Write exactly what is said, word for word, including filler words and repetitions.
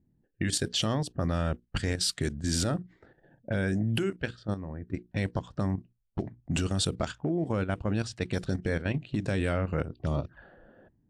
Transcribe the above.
J'ai eu cette chance pendant presque dix ans. Euh, deux personnes ont été importantes pour, durant ce parcours. La première, c'était Catherine Perrin, qui est d'ailleurs euh, dans